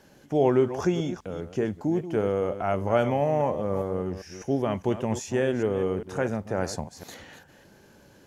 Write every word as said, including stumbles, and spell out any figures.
Pour le prix euh, qu'elle coûte, euh, a vraiment, euh, je trouve, un potentiel euh, très intéressant.